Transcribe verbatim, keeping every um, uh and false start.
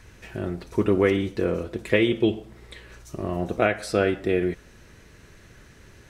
and put away the, the cable. Uh, on the back side there